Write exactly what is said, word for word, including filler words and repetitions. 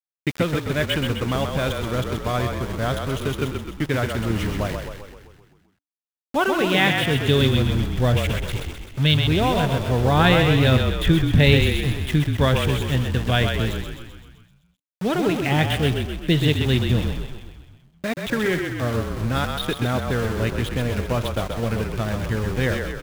Because of the connection that the mouth has to the rest of the body to the vascular system, you can actually lose your light. What are we actually doing when we brush our teeth? I mean, we all have a variety of toothpaste and toothbrushes and devices. What are we actually physically doing? Bacteria are not sitting out there like you're standing at a bus stop one at a time here or there.